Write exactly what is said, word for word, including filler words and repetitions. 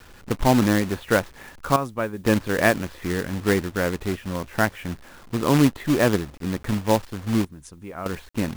The pulmonary distress caused by the denser atmosphere and greater gravitational attraction was only too evident in the convulsive movements of the outer skin,